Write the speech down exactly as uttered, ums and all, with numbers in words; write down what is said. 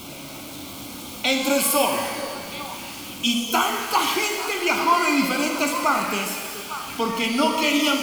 entre el sol. Y tanta gente viajó de diferentes partes porque no querían